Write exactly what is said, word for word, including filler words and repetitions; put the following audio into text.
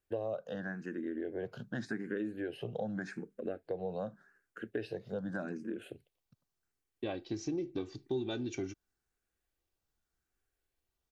daha eğlenceli geliyor. Böyle kırk beş dakika izliyorsun, on beş dakika mola, kırk beş dakika bir daha izliyorsun. Ya kesinlikle futbolu ben de çocuk